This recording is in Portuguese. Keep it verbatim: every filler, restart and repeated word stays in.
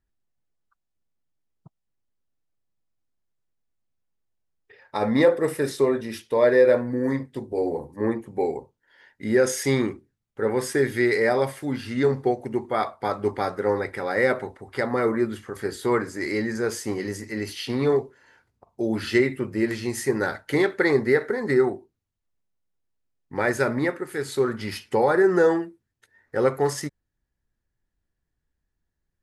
A minha professora de história era muito boa, muito boa. E assim, para você ver, ela fugia um pouco do, pa- pa- do padrão naquela época, porque a maioria dos professores, eles assim, eles, eles tinham o jeito deles de ensinar. Quem aprender, aprendeu. Mas a minha professora de história, não. Ela conseguia.